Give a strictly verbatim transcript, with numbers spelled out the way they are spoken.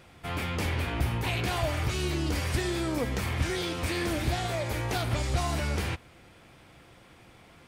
Ain't no E two, three, two, let it, 'cause I'm gonna